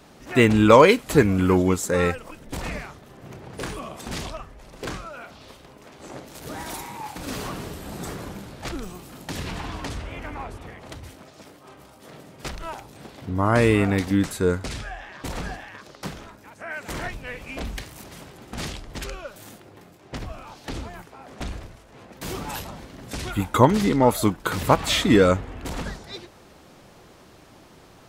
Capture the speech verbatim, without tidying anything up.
den Leuten los, ey? Meine Güte. Wie kommen die immer auf so Quatsch hier?